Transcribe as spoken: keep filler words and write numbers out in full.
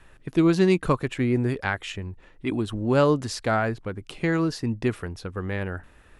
If there was any coquetry in the action, it was well disguised by the careless indifference of her manner.